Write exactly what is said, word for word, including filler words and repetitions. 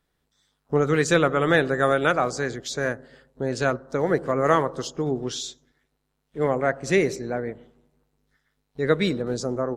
Mulle tuli selle peale meelde ka veel nädal sees üks see meil sealt hommikvalve raamatust lugu, kus Jumal rääkis eesli läbi. Ja ka Piilem ei saanud aru,